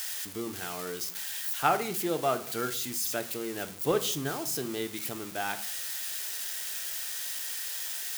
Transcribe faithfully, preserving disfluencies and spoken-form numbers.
Boomhauers. How do you feel about Dirt Sheets speculating that Butch Nelson may be coming back